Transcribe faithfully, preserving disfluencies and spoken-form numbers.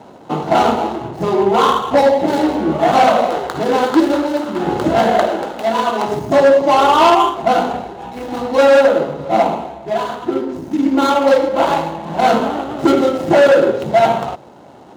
The rock broke through, and I did a witness, and I was so far in the world that I couldn't see my way back to the church.